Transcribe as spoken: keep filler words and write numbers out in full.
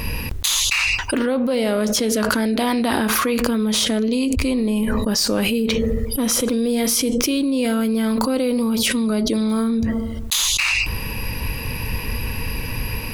Robo ya wacheza kandanda Afrika Mashariki ni Waswahili. Asilimia sitini ya Wanyankore ni wachungaji ng'ombe.